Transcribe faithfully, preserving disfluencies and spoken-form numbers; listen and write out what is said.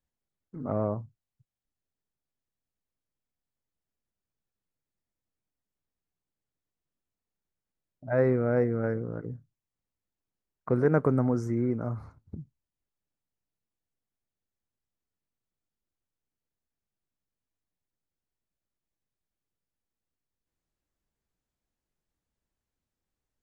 اه. ايوه ايوه ايوه ايوه. كلنا كنا مؤذيين اه.